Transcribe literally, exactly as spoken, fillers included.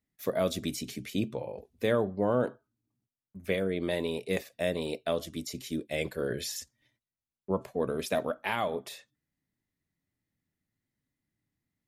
for L G B T Q people, there weren't very many, if any, L G B T Q anchors, reporters that were out